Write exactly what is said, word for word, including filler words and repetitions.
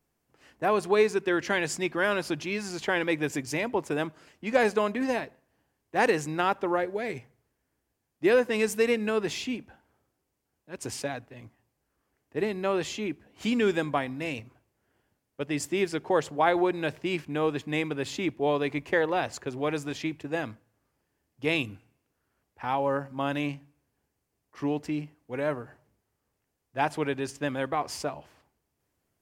That was ways that they were trying to sneak around, and so Jesus is trying to make this example to them. You guys don't do that. That is not the right way. The other thing is they didn't know the sheep. That's a sad thing. They didn't know the sheep. He knew them by name. But these thieves, of course, why wouldn't a thief know the name of the sheep? Well, they could care less, because what is the sheep to them? Gain, power, money, cruelty, whatever. That's what it is to them. They're about self.